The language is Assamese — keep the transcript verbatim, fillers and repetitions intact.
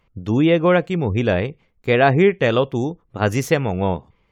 দুই এগৰাকী মহিলাই কেৰাহীৰ তেলতো ভাজিছে মঙহ